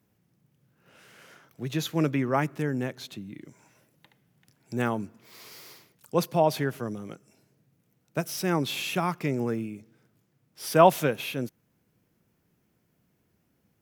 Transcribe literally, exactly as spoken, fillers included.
We just want to be right there next to you. Now, let's pause here for a moment. That sounds shockingly selfish and